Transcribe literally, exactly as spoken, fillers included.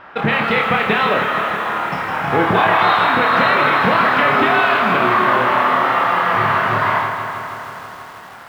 The pancake by Dowler. We play on with Katie Clark again.